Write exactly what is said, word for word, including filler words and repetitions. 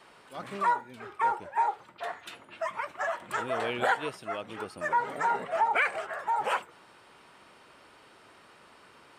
walking okay wait చేస్తున్నాడు walking కోసం